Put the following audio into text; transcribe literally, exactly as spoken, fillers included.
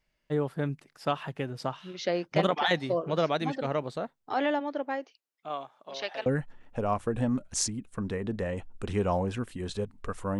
ايوه فهمتك، صح كده صح. مش مضرب هيكلكع عادي، مضرب خالص، عادي مش مضرب. كهربا صح؟ اه لا لا، مضرب عادي. اه مش اه حلو. هيكلكع. Had offered him a seat from day to day, but he had always refused it, preferring